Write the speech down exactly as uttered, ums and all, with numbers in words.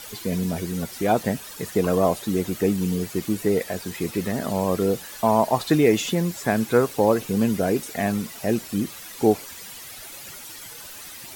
यानी माहिरीन नफ्सियात हैं। इसके अलावा ऑस्ट्रेलिया की कई यूनिवर्सिटी से एसोसिएटेड हैं और Australia Asian centre for human rights and health की को